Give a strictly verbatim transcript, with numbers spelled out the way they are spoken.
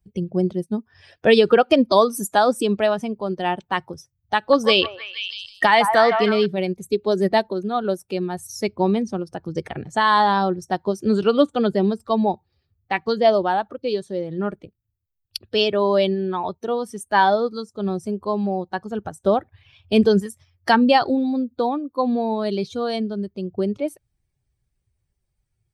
te encuentres, ¿no? Pero yo creo que en todos los estados siempre vas a encontrar tacos. Tacos de... Cada estado tiene diferentes tipos de tacos, ¿no? Los que más se comen son los tacos de carne asada o los tacos... Nosotros los conocemos como tacos de adobada porque yo soy del norte. Pero en otros estados los conocen como tacos al pastor. Entonces, cambia un montón como el hecho en donde te encuentres.